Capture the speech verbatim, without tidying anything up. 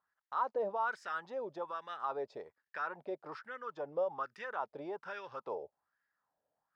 આ તહેવાર સાંજે ઉજવવામાં આવે છે કારણ કે કૃષ્ણનો જન્મ મધ્યરાત્રિએ થયો હતો.